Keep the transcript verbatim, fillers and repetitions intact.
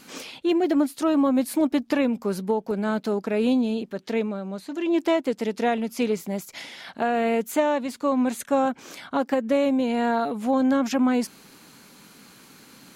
І ми демонструємо міцну підтримку з боку НАТО Україні і підтримуємо суверенітет і територіальну цілісність. Ця військово-морська академія, вона вже має